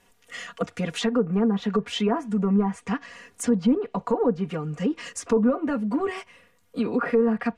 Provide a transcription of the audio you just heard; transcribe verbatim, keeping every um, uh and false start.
Od pierwszego dnia naszego przyjazdu do miasta co dzień około dziewiątej spogląda w górę i uchyla kapelusz.